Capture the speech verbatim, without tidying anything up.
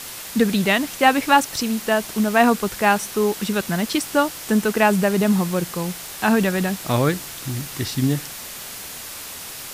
Dobrý den, chtěla bych vás přivítat u nového podcastu Život na nečisto, tentokrát s Davidem Hovorkou. Ahoj Davide. Ahoj, těší mě.